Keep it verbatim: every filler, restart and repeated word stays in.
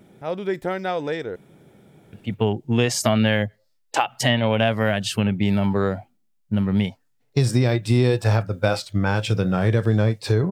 How do they turn out later? People list on their top ten or whatever. I just want to be number number me. Is the idea to have the best match of the night every night too?